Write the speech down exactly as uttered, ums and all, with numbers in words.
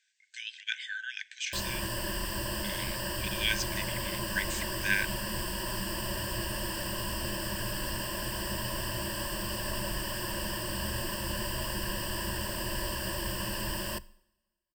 go a little bit harder, like push your stuff. Um, otherwise, maybe you want to break through that.